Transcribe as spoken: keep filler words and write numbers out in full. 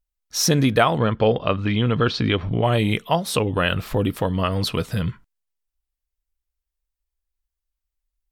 Cindy Dalrymple of the University of Hawaii also ran forty-four miles with him.